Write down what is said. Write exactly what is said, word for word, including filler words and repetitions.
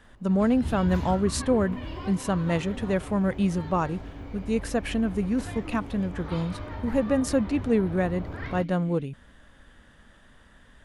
The morning found them all restored, in some measure, to their former ease of body, with the exception of the youthful captain of dragoons, who had been so deeply regretted by Dunwoodie.